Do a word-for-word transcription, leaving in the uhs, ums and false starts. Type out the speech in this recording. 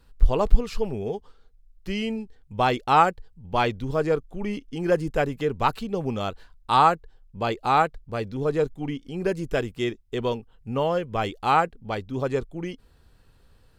ফলাফলসমূহ তিন বাই আট বাই দুহাজার কুড়ি ইংরাজি তারিখের বাকি নমুনার আট বাই আট বাই দুহাজার কুড়ি ইংরাজি তারিখের এবং নয় বাই আট বাই দুহাজার কুড়ি